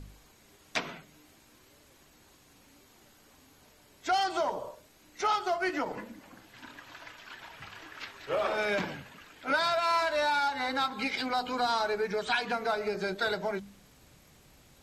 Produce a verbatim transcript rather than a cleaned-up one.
张总，张总杯酒。哎，来来来来，那么给给我拉多啦，那杯酒啥一张卡一个在telefoon。